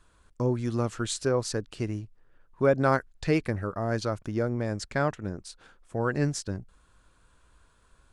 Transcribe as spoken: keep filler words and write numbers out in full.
"Oh, you love her still," said Kitty, who had not taken her eyes off the young man's countenance for an instant.